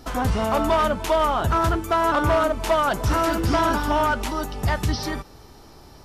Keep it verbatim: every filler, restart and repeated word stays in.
I'm on a bond, I'm on a bond, just a good hard look at the shit